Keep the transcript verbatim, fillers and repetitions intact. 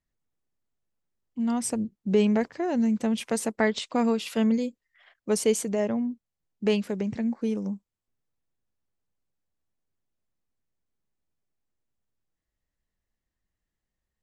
Nossa, bem bacana. Então, tipo, essa parte com a host family, vocês se deram bem, foi bem tranquilo.